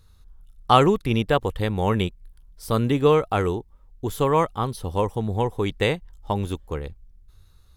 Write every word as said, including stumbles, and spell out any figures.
আৰু তিনিটা পথে মৰ্নিক চণ্ডীগড় আৰু ওচৰৰ আন চহৰসমূহৰ সৈতে সংযোগ কৰে।